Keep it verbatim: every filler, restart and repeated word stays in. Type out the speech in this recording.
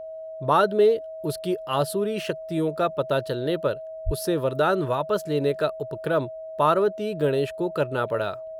बाद में, उसकी आसुरी शक्तियों का पता चलने पर, उससे वरदान वापस लेने का उपक्रम, पार्वती गणेश को करना पड़ा.